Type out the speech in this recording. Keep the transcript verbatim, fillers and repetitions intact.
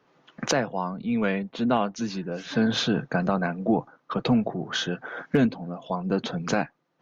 在黄因为知道自己的身世感到难过和痛苦时，认同了黄的存在。